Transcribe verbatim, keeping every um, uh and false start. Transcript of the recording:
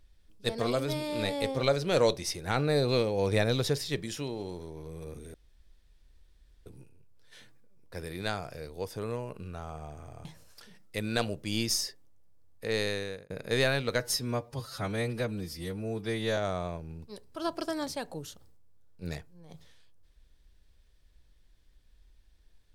Ε, προλάβες, είναι... ναι, ε, προλάβες με ερώτηση. Αν ε, ο Διανέλος έφτιαξε πίσω... Ε, Κατερίνα, εγώ θέλω να, ε, να μου πεις ε, ε, Διανέλο, κάτσε μα που χαμέ εγκαμνησιέ μου ούτε για... Πρώτα πρώτα να σε ακούσω. Ναι. Ναι.